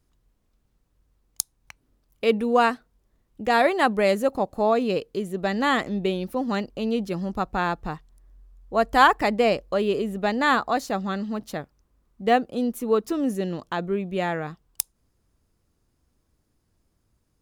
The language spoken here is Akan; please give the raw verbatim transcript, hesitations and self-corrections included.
Eduwa, gari na borɔdze kɔkɔɔ yɛ edziban a mbenyimfo hɔn enyi gye ho papaapa. Wɔtaa ka dɛ ɔyɛ edziban a ɔhyɛ hɔn ho kyɛr, dɛm ntsi wotum dzi no aber biara.